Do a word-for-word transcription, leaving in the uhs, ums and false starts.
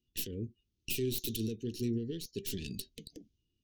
True, choose to deliberately reverse the trend.